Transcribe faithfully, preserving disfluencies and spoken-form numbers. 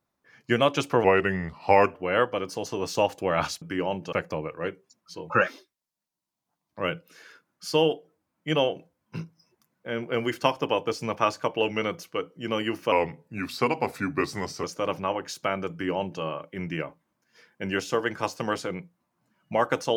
You're not just providing hardware, but it's also the software aspect beyond the effect of it, right? So correct. Right. So, you know, and, and we've talked about this in the past couple of minutes, but, you know, you've um, you've set up a few businesses that have now expanded beyond uh, India, and you're serving customers in markets all